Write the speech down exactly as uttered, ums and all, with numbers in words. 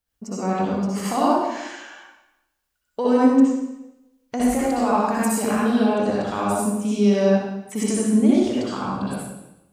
und so weiter und so fort. Und es gibt aber auch ganz viele andere Leute da draußen, die sich das nicht getrauen, das